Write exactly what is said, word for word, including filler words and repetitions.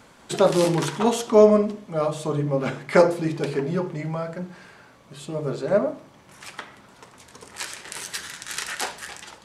Dus daardoor moest loskomen. Ja, sorry, maar dat kan het vliegtuigje niet opnieuw maken. Dus zover zijn we.